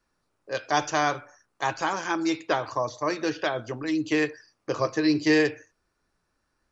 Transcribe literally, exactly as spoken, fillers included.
قطر قطر هم یک درخواست هایی داشته، از جمله اینکه به خاطر اینکه